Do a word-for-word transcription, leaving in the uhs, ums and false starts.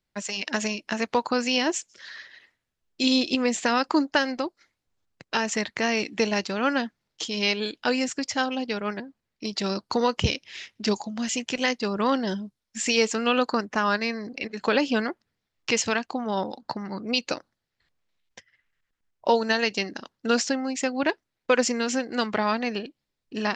hace, hace, hace pocos días y, y me estaba contando acerca de, de La Llorona, que él había escuchado La Llorona y yo como que, yo como así que La Llorona, si eso no lo contaban en, en el colegio, ¿no? Que eso era como, como un mito o una leyenda, no estoy muy segura, pero si nos nombraban el, la,